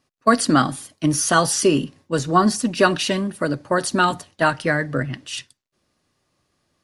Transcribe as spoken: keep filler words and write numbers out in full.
Portsmouth in Southsea was once the junction for the Portsmouth Dockyard Branch.